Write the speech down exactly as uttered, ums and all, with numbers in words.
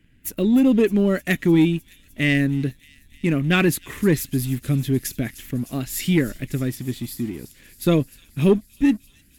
It's a little bit more echoey and, you know, not as crisp as you've come to expect from us here at Divisive Issue Studios. So I hope it